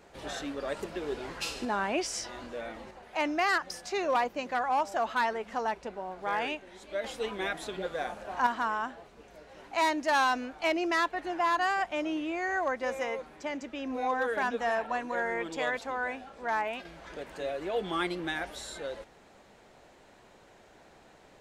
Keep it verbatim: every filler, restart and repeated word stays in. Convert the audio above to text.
to see what I can do with them. Nice. And, um, and maps too, I think, are also highly collectible, right? Especially maps of Nevada. Uh-huh. And um, any map of Nevada, any year, or does it tend to be more well, from the when we're Everyone territory? Right. But uh, the old mining maps. Uh,